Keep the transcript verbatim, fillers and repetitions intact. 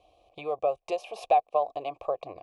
You are both disrespectful and impertinent.